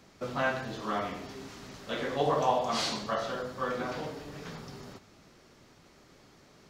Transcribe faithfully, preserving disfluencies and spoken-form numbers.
the plant is running. Like an overhaul on a compressor, for example.